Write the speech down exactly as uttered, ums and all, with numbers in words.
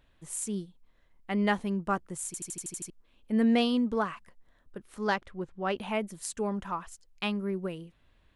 The sea, and nothing but the sea. In the main black, but flecked with white heads of storm-tossed, angry waves.